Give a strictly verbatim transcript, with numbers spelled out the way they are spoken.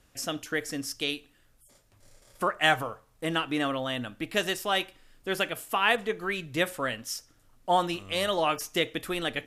some tricks in Skate forever and not being able to land them. Because it's like, there's like a five degree difference on the mm. analog stick between like a